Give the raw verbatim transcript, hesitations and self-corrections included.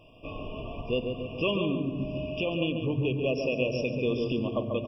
तो तुम क्यों नहीं भूखे प्यासे रह सकते उसकी मोहब्बत